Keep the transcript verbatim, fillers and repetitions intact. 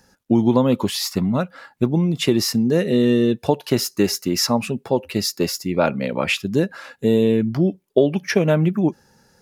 uygulama ekosistemi var ve bunun içerisinde e, podcast desteği, Samsung Podcast desteği vermeye başladı. E, bu oldukça önemli bir